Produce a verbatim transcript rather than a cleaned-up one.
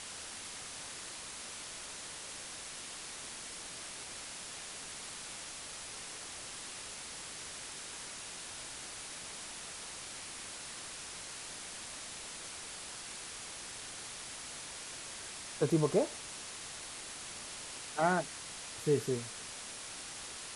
¿El tipo qué? Ah, sí, sí.